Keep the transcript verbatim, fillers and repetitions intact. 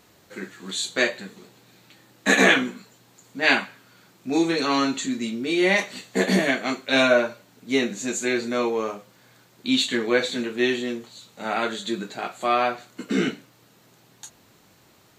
respectively. Now, moving on to the M E A C. uh, again, since there's no uh, Eastern Western divisions, uh, I'll just do the top five.